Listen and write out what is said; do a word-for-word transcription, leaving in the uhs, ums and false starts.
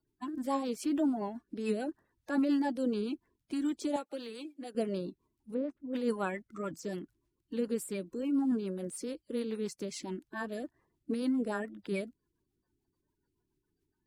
जा एसे दङ बेयो तामिलनाडुनि तिरुचिरापल्ली नोगोरनि वेस्ट बुलेवार्ड र'डजों लोगोसे बै मुंनि मोनसे रेलवे स्टेशन आरो मेइन गार्ड गेट।